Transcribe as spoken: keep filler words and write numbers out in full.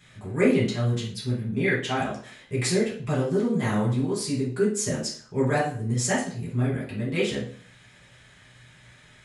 Great intelligence when a mere child. Exert but a little now, and you will see the good sense, or rather the necessity, of my recommendation.